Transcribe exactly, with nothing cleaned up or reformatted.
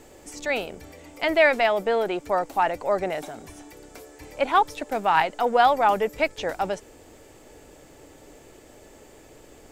stream, and their availability for aquatic organisms. It helps to provide a well-rounded picture of a